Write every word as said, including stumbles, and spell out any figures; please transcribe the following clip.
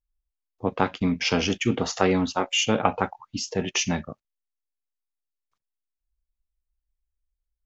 Po takim przeżyciu dostaję zawsze ataku histerycznego.